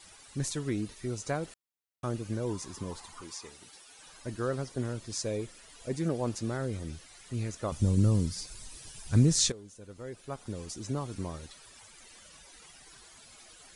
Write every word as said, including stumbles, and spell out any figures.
Mister Reed feels doubtful what kind of nose is most appreciated. A girl has been heard to say, "I do not want to marry him, he has got no nose." And this shows that a very flat nose is not admired.